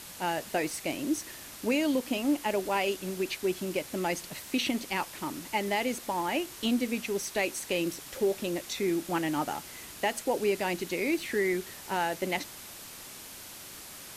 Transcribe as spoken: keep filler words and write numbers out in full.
uh, those schemes, we're looking at a way in which we can get the most efficient outcome, and that is by individual state schemes talking to one another. That's what we are going to do through uh, the National